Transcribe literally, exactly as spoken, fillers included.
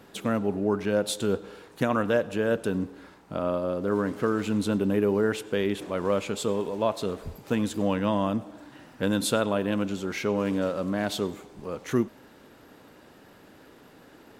scrambled war jets to counter that jet, and uh, there were incursions into NATO airspace by Russia, so lots of things going on. And then satellite images are showing a, a massive uh, troop